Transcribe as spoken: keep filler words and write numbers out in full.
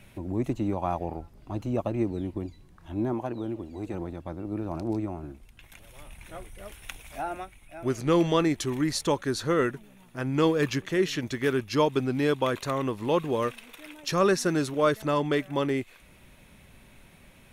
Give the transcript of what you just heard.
Boy to your agor, mighty Yakari Bonikun, and Namari Bonikun, which are what father goes on a boyon. With no money to restock his herd and no education to get a job in the nearby town of Lodwar, Charles and his wife now make money